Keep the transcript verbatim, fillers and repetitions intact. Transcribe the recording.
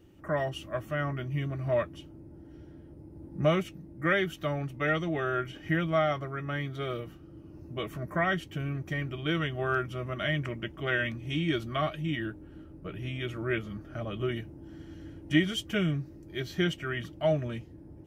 cross are found in human hearts. Most gravestones bear the words, "Here lie the remains of." But from Christ's tomb came the living words of an angel declaring, "He is not here, but he is risen." Hallelujah. Jesus' tomb is history's only